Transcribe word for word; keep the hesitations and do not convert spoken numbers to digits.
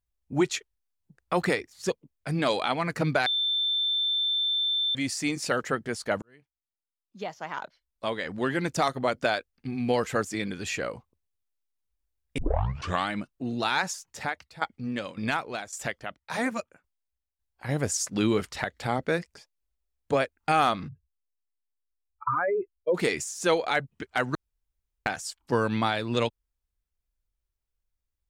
Which, okay, so no, I want to come back. Have you seen Star Trek Discovery? Yes, I have. Okay, we're going to talk about that more towards the end of the show. Prime, last tech top, no, not last tech top. I have a, I have a slew of tech topics, but um, I okay. So I I wrote a test for my little